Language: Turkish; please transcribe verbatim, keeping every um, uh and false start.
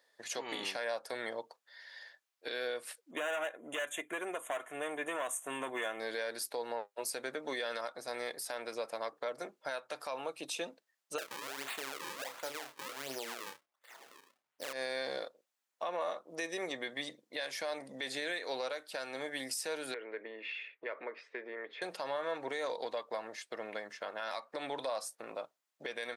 Çok hmm. bir iş hayatım yok. Ee, yani gerçeklerin de farkındayım dediğim aslında bu, yani realist olmamın sebebi bu. Yani hani sen de zaten hak verdin. Hayatta kalmak için zaten böyle şeyler oluyor. Ee, ama dediğim gibi bir, yani şu an beceri olarak kendimi bilgisayar üzerinde bir iş yapmak istediğim için tamamen buraya odaklanmış durumdayım şu an. Yani aklım burada aslında. Bedenim